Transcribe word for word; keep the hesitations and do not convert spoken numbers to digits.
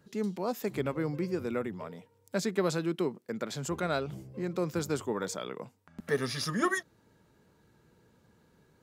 tiempo hace que no veo un vídeo de Lori Money. Así que vas a YouTube, entras en su canal y entonces descubres algo. Pero si subió vídeo...